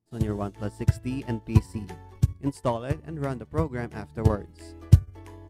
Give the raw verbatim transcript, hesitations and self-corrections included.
on your OnePlus sixty and P C. Install it and run the program afterwards.